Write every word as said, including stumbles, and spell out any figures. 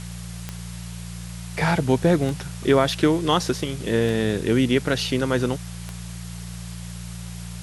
Cara, boa pergunta. Eu acho que eu, nossa, assim, é, eu iria pra China, mas eu não